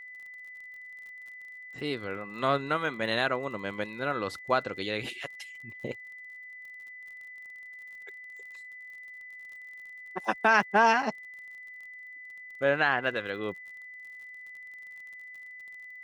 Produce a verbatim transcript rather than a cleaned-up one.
Sí, pero no, no me envenenaron uno, me envenenaron los cuatro que yo ya tenía. Pero nada, no te preocupes.